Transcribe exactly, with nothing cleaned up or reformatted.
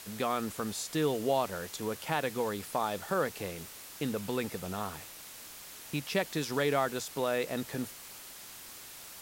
had gone from still water to a Category five hurricane in the blink of an eye. He checked his radar display and confirmed